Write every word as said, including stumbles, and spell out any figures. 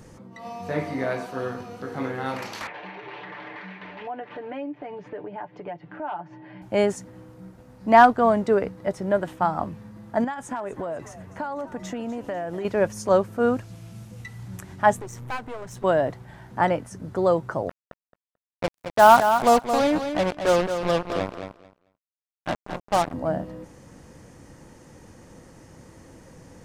Thank you guys for, for coming out. One of the main things that we have to get across is now go and do it at another farm. And that's how it works. Carlo Petrini, the leader of Slow Food, has this fabulous word, and it's glocal. It starts locally and it goes locally. That's an important word.